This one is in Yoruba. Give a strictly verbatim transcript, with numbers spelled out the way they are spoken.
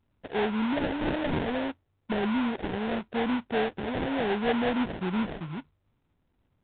èyí náà pẹ̀lú àwọn koríko aláwọ̀ ewé lóríṣiríṣi.